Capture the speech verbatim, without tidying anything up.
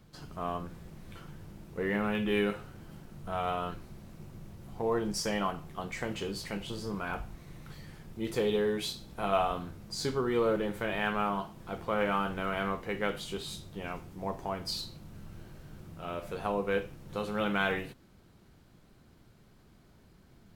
Um, what you're going to do, uh, Horde Insane on, on Trenches. Trenches is the map. Mutators, um, Super Reload, Infinite Ammo. I play on no ammo pickups, just, you know, more points uh, for the hell of it. Doesn't really matter. You